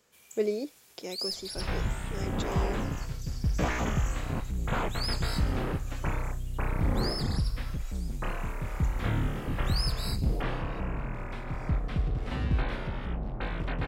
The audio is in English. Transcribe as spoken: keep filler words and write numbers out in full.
Really? Okay, I go see first. Wait. I join.